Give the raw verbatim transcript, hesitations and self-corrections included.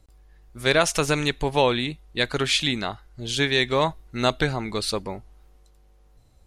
"Wyrasta ze mnie powoli, jak roślina, żywię go, napycham go sobą."